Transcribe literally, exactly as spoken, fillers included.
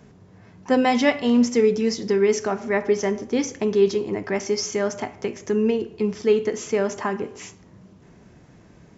The measure aims to reduce the risk of representatives engaging in aggressive sales tactics to meet inflated sales targets.